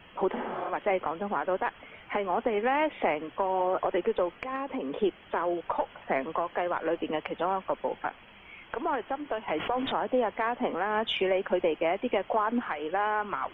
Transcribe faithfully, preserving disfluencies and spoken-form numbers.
普通話或者係廣東話都得。係我哋咧成個我哋叫做家庭協奏曲成個計劃裏邊嘅其中一個部分。咁我哋針對係幫助一啲嘅家庭啦，處理佢哋嘅一啲嘅關係啦、矛